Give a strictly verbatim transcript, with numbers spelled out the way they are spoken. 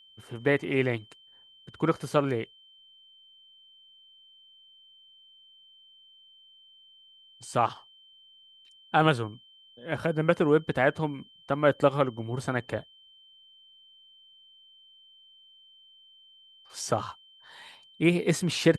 في بداية ايه لينك بتكون اختصار ليه؟ صح. امازون، خدمات الويب بتاعتهم تم اطلاقها للجمهور سنة كام؟ صح. ايه اسم الشركة